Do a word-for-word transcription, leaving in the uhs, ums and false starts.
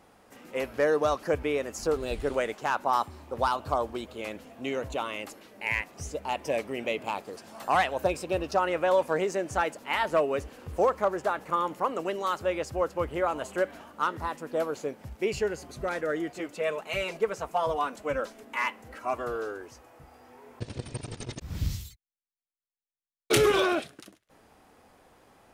It very well could be, and it's certainly a good way to cap off the wild card weekend. New York Giants at, at uh, Green Bay Packers. All right, well, thanks again to Johnny Avello for his insights, as always, for Covers dot com from the Wynn Las Vegas Sportsbook here on the Strip. I'm Patrick Everson. Be sure to subscribe to our YouTube channel and give us a follow on Twitter at Covers.